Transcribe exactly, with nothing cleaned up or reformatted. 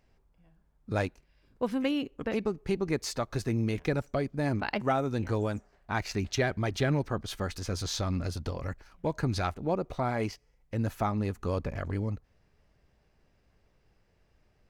Yeah. Like, well, for me, people people get stuck because they make it about them I, rather than yes. going, actually, ge- my general purpose first is as a son, as a daughter. What comes after? What applies in the family of God to everyone?